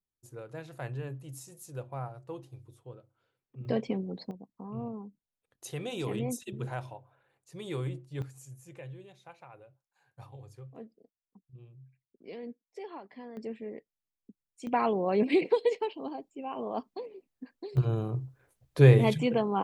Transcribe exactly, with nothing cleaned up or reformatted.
记得，但是反正第七季的话都挺不错的。都嗯挺不错的嗯，哦。前面有前一季不面几太好，前面有一有几季感觉有点傻傻的，然后我就我嗯嗯最好看的就是基巴罗，有一个叫什么基巴罗，嗯，你对，就是还记得吗？